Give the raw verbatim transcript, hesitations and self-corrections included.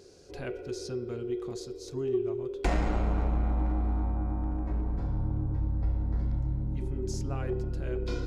tap the cymbal because it's really loud. Even slight tap.